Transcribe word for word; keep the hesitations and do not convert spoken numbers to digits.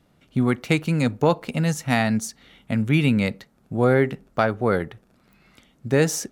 He were taking a book in his hands and reading it word by word. This